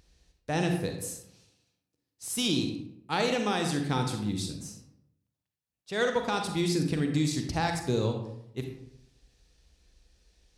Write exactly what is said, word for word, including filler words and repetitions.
Benefits. C, itemize your contributions. Charitable contributions can reduce your tax bill if